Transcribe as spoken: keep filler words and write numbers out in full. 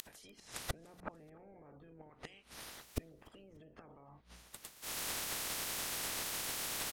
Napoléon m'a demandé une prise de tabac.